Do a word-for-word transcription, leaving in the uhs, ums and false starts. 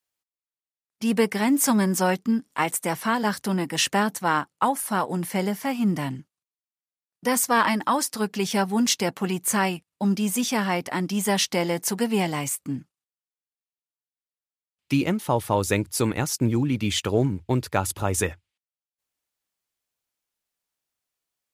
Die Begrenzungen sollten, als der Fahrlachtunnel gesperrt war, Auffahrunfälle verhindern. Das war ein ausdrücklicher Wunsch der Polizei, um die Sicherheit an dieser Stelle zu gewährleisten. Die M V V senkt zum ersten Juli die Strom- und Gaspreise.